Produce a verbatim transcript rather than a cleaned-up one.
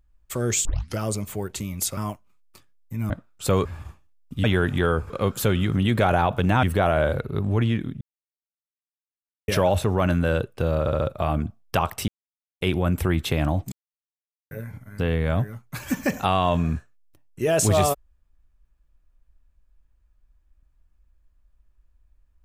first, two thousand fourteen. So, out, you know. So you're you're so you you got out, but now you've got a what do you? Yeah. You're also running the the um, Doc T eight one three channel. Okay. There you go. There you go. um, yes. Yeah, so,